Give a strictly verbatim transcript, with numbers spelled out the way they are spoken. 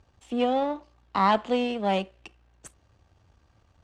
feel oddly like